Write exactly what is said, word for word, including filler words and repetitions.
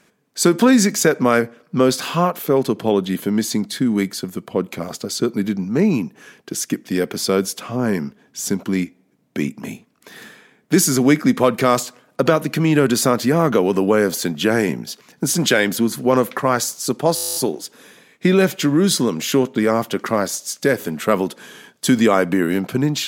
So please accept my most heartfelt apology for missing two weeks of the podcast. I certainly didn't mean to skip the episodes. Time simply beat me. This is a weekly podcast about the Camino de Santiago, or the Way of Saint James. And Saint James was one of Christ's apostles. He left Jerusalem shortly after Christ's death and travelled to the Iberian Peninsula.